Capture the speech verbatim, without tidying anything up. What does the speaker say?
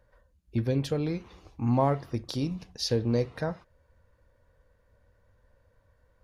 Eventually, Mark the Kid Cerneka